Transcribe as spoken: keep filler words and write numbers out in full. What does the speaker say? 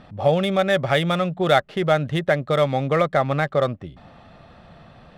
ଭଉଣୀମାନେ ଭାଇମାନଙ୍କୁ ରାକ୍ଷୀ ବାନ୍ଧି ତାଙ୍କର ମଙ୍ଗଳ କାମନା କରନ୍ତି ।